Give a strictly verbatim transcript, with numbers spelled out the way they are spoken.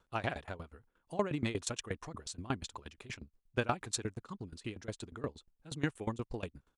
I had, however, already made such great progress in my mystical education that I considered the compliments he addressed to the girls as mere forms of politeness.